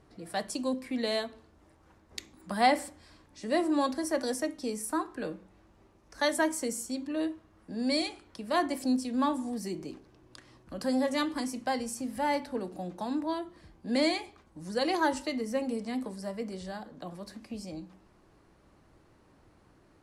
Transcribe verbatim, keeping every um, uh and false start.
les fatigues oculaires. Bref, je vais vous montrer cette recette qui est simple, très accessible, mais qui va définitivement vous aider. Notre ingrédient principal ici va être le concombre, mais vous allez rajouter des ingrédients que vous avez déjà dans votre cuisine.